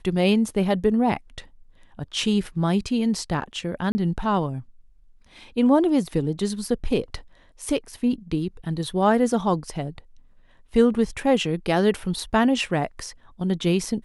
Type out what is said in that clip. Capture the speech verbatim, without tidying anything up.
domains they had been wrecked, a chief mighty in stature and in power. In one of his villages was a pit, six feet deep and as wide as a hogshead, filled with treasure gathered from Spanish wrecks on adjacent